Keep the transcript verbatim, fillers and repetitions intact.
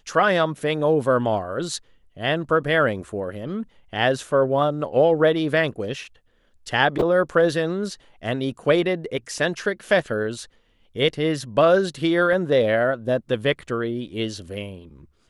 triumphing over Mars, and preparing for him, as for one already vanquished, tabular prisons and equated eccentric fetters, it is buzzed here and there that the victory is vain.